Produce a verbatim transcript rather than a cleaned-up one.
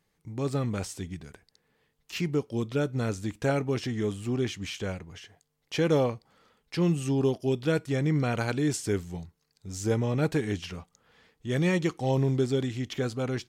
بازم بستگی داره کی به قدرت نزدیکتر باشه یا زورش بیشتر باشه. چرا؟ چون زور و قدرت یعنی مرحله سوم، ضمانت اجرا. یعنی اگه قانون بذاری هیچ کس براش